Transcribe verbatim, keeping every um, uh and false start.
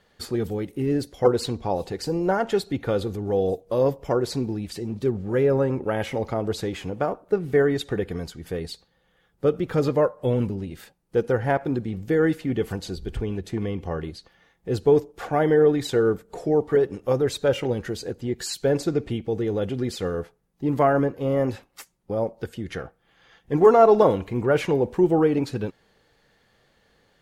avoid is partisan politics, and not just because of the role of partisan beliefs in derailing rational conversation about the various predicaments we face, but because of our own belief that there happen to be very few differences between the two main parties, as both primarily serve corporate and other special interests at the expense of the people they allegedly serve, the environment, and, well, the future. And we're not alone. Congressional approval ratings hit an